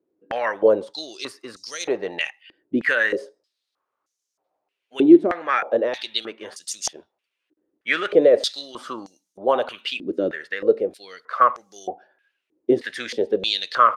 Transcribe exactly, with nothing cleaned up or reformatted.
bar one school. It's, it's greater than that, because when you're talking about an academic institution, you're looking at schools who want to compete with others. They're looking for comparable institutions to be in the conference